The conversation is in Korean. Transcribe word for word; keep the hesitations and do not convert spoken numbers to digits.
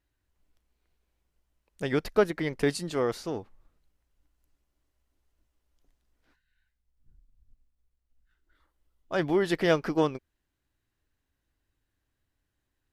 나 여태까지 그냥 돼지인 줄 알았어. 아니 뭘 이제 그냥 그건